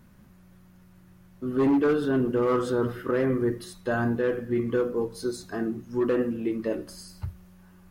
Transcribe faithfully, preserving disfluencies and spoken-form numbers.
Windows and doors are framed with standard window boxes and wooden lintels.